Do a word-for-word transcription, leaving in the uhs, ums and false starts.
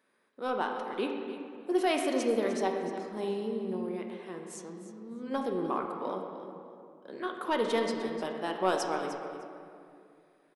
About thirty, with a face that is neither exactly plain nor yet handsome. Nothing remarkable. Not quite a gentleman, but that was hardly